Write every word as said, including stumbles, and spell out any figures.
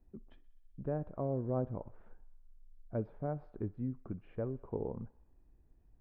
That are right off, as fast as you could shell corn.